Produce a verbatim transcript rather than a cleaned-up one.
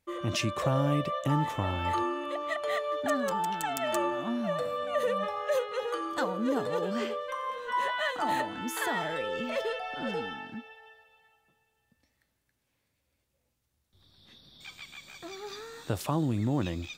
and she cried and cried. Oh, oh no. Oh, I'm sorry. Mm. The following morning,